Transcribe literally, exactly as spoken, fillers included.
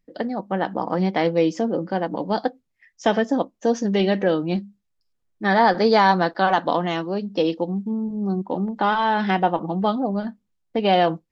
ít nhất một câu lạc bộ nha, tại vì số lượng câu lạc bộ quá ít so với số học số sinh viên ở trường nha. Nên đó là lý do mà câu lạc bộ nào của chị cũng cũng có hai ba vòng phỏng vấn luôn á. Thấy ghê không?